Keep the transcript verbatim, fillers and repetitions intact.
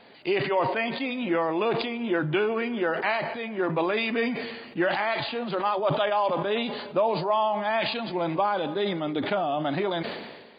If you're thinking, you're looking, you're doing, you're acting, you're believing, your actions are not what they ought to be, those wrong actions will invite a demon to come, and he'll... In-